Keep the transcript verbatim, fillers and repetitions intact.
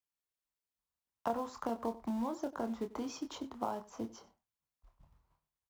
русская поп музыка две тысячи двадцать